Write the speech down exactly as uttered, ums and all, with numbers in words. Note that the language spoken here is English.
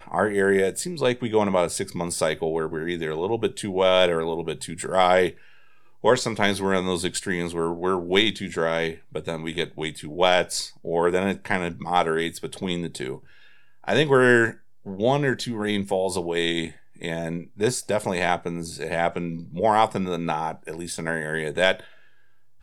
our area, it seems like we go in about a six-month cycle where we're either a little bit too wet or a little bit too dry, or sometimes we're in those extremes where we're way too dry, but then we get way too wet, or then it kind of moderates between the two. I think we're one or two rainfalls away, and this definitely happens. It happened more often than not, at least in our area, that